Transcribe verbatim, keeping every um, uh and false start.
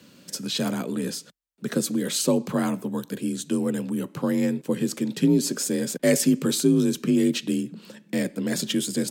to the shout-out list because we are so proud of the work that he's doing, and we are praying for his continued success as he pursues his P H D at the Massachusetts